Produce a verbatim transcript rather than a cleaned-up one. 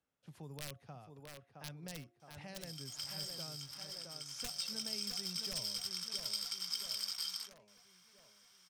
before the World Cup. Before the World Cup. And mate, Tailenders has done, has done such an amazing job.